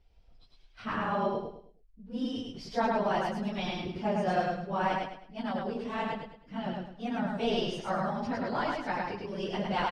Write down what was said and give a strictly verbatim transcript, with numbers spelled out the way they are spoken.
how we struggle as women because of what, you know, we've had kind of in our face our whole entire lives practically about